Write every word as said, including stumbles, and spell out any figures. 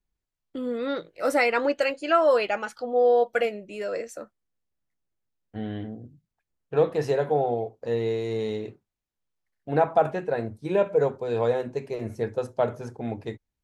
Mm, o sea, ¿era muy tranquilo o era más como prendido eso? Mm, creo que sí era como eh, una parte tranquila, pero pues obviamente que en ciertas partes como que